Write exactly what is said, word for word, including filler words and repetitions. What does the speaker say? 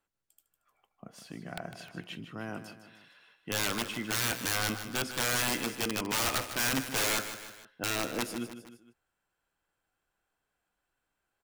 Let's see, guys. Richie Grant. Yeah, Richie Grant, man. This guy is getting a lot of fanfare. Uh, this is